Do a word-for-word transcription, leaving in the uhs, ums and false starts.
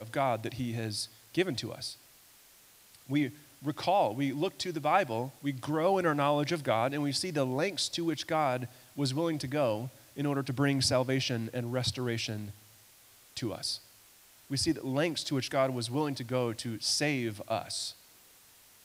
of God that he has given to us. We recall, we look to the Bible, we grow in our knowledge of God, and we see the lengths to which God was willing to go in order to bring salvation and restoration to us. We see the lengths to which God was willing to go to save us.